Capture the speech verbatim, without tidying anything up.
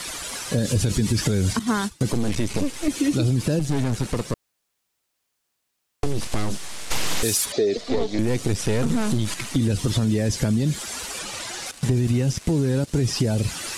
Eh, en Serpientes Credos. Ajá. Me convenciste. Las amistades llegan a ser por todo. Este, te ayude a crecer y, y las personalidades cambian. Deberías poder apreciar